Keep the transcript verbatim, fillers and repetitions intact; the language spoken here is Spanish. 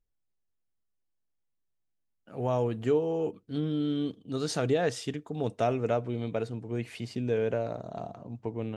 Wow, yo mm, no te sabría decir como tal, ¿verdad? Porque me parece un poco difícil de ver a, a- un poco en,